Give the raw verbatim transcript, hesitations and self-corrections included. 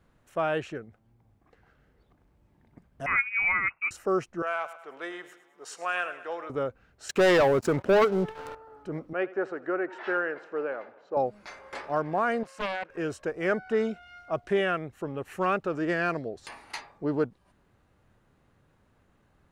fashion. First draft to leave the slant and go to the scale. It's important to make this a good experience for them. So our mindset is to empty a pin from the front of the animals. We would